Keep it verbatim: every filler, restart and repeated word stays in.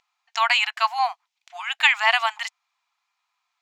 இதோட இருக்கவும் புழுக்கள் வேற வந்துருச்சு.